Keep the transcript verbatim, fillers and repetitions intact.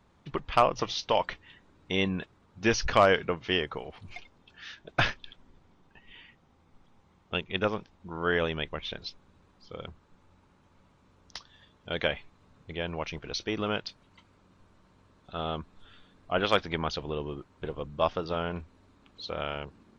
You put pallets of stock in this kind of vehicle. Like, it doesn't really make much sense. So, okay. Again, watching for the speed limit. Um, I just like to give myself a little bit of a buffer zone. So,